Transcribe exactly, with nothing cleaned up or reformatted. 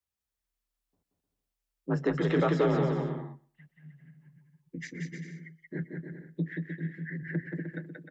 Ah, c'était plus que personne.